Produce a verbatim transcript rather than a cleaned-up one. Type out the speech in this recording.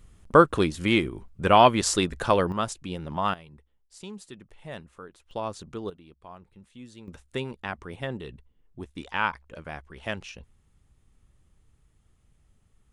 Berkeley's view, that obviously the color must be in the mind, seems to depend for its plausibility upon confusing the thing apprehended with the act of apprehension.